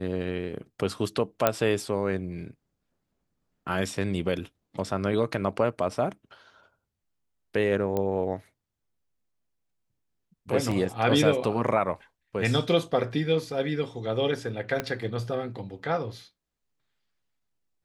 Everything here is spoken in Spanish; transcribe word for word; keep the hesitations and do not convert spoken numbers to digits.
eh, pues justo pase eso en a ese nivel. O sea, no digo que no puede pasar, pero pues sí, Bueno, es- ha o sea, estuvo habido, raro. en Pues otros partidos ha habido jugadores en la cancha que no estaban convocados.